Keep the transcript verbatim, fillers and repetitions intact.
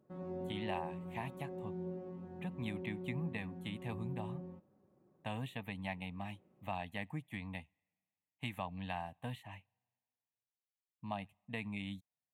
chỉ là khá chắc thôi. Rất nhiều triệu chứng đều chỉ theo hướng đó. Tớ sẽ về nhà ngày mai và giải quyết chuyện này. Hy vọng là tớ sai. Mike đề nghị